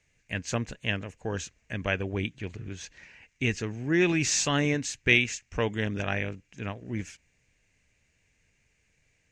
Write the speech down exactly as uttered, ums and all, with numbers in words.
and some, and of course, and by the weight you lose. It's a really science-based program that I, you know, we've